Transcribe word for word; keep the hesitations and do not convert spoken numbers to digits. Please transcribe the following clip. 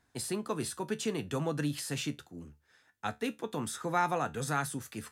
i synkovi z kopičiny do modrých sešitků a ty potom schovávala do zásuvky v